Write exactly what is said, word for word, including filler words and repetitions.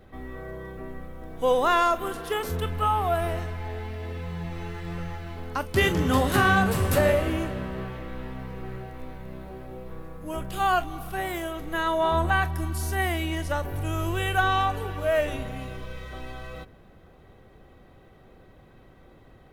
Oh, I was just a boy. I didn't know how to play. Worked hard and failed. Now all I can say is I threw it all away.